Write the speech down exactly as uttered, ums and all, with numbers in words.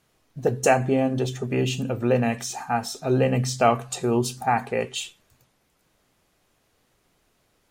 The Debian distribution of Linux has a LinuxDoc Tools package.